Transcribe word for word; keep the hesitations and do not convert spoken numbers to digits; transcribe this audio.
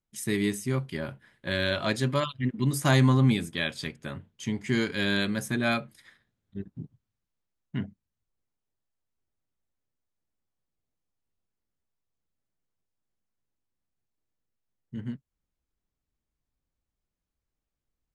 seviyesi yok ya. Ee, acaba hani bunu saymalı mıyız gerçekten? Çünkü e, mesela Hı, hı, hı.